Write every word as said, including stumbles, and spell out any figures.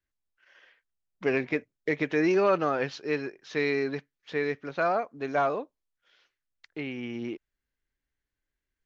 Pero el que, el que te digo, no, es, el- se, des- se desplazaba de lado y